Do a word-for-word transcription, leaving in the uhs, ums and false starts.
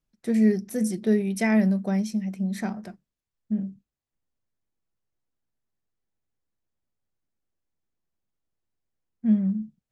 就是自己对于家人的关心还挺少的。嗯。嗯。